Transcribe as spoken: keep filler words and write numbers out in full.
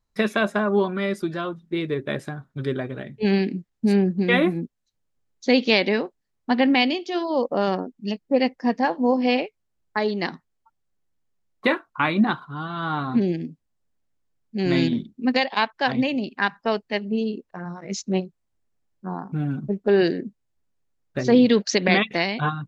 ऐसा सा वो हमें सुझाव दे देता है, ऐसा मुझे लग रहा है। हम्म हम्म क्या हम्म है? हम्म सही कह रहे हो। मगर मैंने जो लिख के रखा था वो है आईना। क्या? आईना? हाँ। हम्म नहीं। हम्म मगर आपका आई। नहीं, नहीं, आपका उत्तर भी अ, इसमें हाँ हम्म। बिल्कुल सही सही है। रूप से मैं बैठता है। हाँ,